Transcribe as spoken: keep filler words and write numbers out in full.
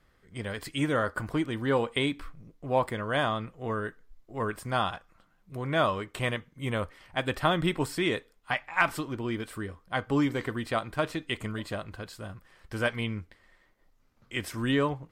you know, it's either a completely real ape walking around or or it's not. Well, no, it can't, you know, at the time people see it, I absolutely believe it's real. I believe they could reach out and touch it. It can reach out and touch them. Does that mean it's real?